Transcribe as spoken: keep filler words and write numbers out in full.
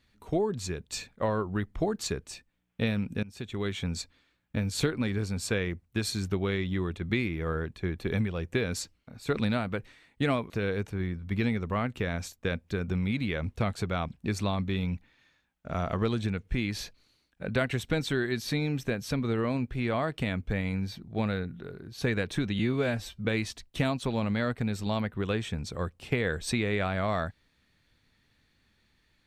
records it or reports it in, in situations, and certainly doesn't say this is the way you are to be or to, to emulate this. Certainly not. But, you know, to, at the beginning of the broadcast that uh, the media talks about Islam being uh, a religion of peace. Uh, Doctor Spencer, it seems that some of their own P R campaigns want to uh, say that too. The U S-based Council on American Islamic Relations, or CAIR, C A I R,